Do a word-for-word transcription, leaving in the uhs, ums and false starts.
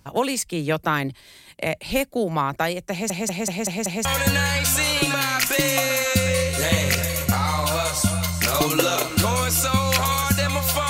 olisikin jotain eh, hekumaa tai että he... he, he, he, he, he.